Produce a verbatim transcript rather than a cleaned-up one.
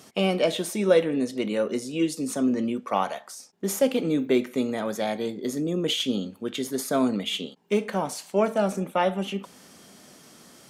and as you'll see later in this video, is used in some of the new products. The second new big thing that was added is a new machine, which is the sewing machine. It costs four thousand five hundred